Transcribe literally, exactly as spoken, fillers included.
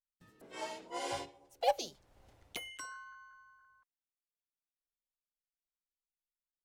Spiffy.